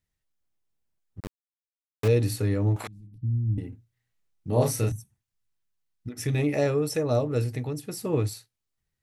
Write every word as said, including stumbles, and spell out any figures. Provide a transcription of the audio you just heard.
Sério, isso aí é uma coisa que... Nossa, não sei nem... É, eu sei lá, o Brasil tem quantas pessoas?